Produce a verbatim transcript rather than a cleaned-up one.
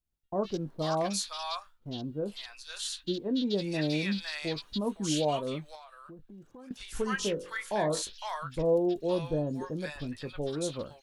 Arkansas, Arkansas Kansas, Kansas, the Indian, the Indian name, name for smoky, for smoky water, water, with the French, the French prefix, prefix art, art, bow, or bend, or in, the bend in the principal river.